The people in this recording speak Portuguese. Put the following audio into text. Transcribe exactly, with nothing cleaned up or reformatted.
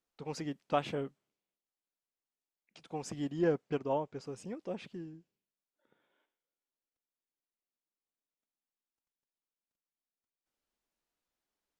Tu consegui, tu acha que tu conseguiria perdoar uma pessoa assim ou tu acha que.